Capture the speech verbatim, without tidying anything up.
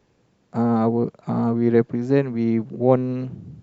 uh our uh we represent we won